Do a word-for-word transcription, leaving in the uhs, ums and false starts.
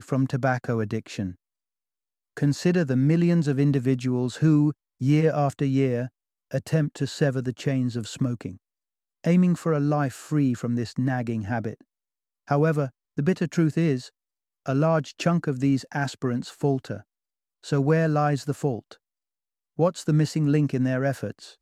from tobacco addiction. Consider the millions of individuals who, year after year, attempt to sever the chains of smoking, aiming for a life free from this nagging habit. However, the bitter truth is, a large chunk of these aspirants falter. So where lies the fault? What's the missing link in their efforts?